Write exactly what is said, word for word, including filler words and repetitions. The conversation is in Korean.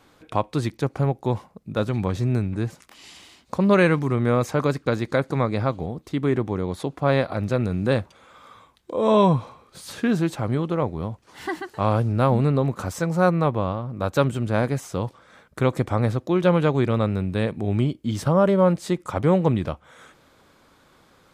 밥도 직접 해먹고 나 좀 멋있는 듯. 콧노래를 부르며 설거지까지 깔끔하게 하고 티비를 보려고 소파에 앉았는데 어 슬슬 잠이 오더라고요. 아, 나 오늘 너무 갓생사였나 봐. 낮잠 좀 자야겠어. 그렇게 방에서 꿀잠을 자고 일어났는데 몸이 이상하리만치 가벼운 겁니다.